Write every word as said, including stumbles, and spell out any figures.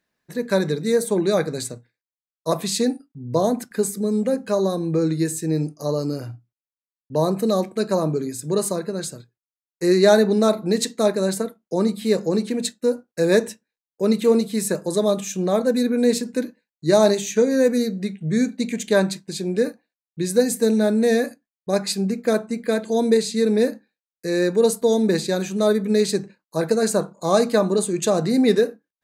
karedir diye soruluyor arkadaşlar. Afişin bant kısmında kalan bölgesinin alanı, bantın altında kalan bölgesi burası arkadaşlar. Ee, yani bunlar ne çıktı arkadaşlar? on ikiye on iki mi çıktı? Evet. on iki on iki ise o zaman şunlar da birbirine eşittir. Yani şöyle bir dik, büyük dik üçgen çıktı şimdi. Bizden istenilen ne? Bak şimdi dikkat dikkat, on beş yirmi. Ee, burası da on beş. Yani şunlar birbirine eşit. Arkadaşlar A iken burası üç A değil miydi?